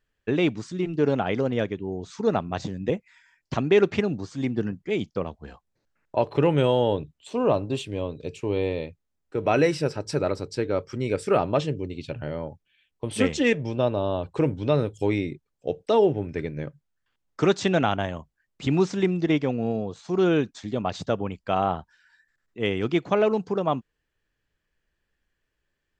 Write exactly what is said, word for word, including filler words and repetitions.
엘에이 무슬림들은 아이러니하게도 술은 안 마시는데 담배를 피는 무슬림들은 꽤 있더라고요. 아, 그러면 술을 안 드시면 애초에 그 말레이시아 자체 나라 자체가 분위기가 술을 안 마시는 분위기잖아요. 그럼 네. 술집 문화나 그런 문화는 거의 없다고 보면 되겠네요. 그렇지는 않아요. 비무슬림들의 경우 술을 즐겨 마시다 보니까 예, 여기 쿠알라룸푸르만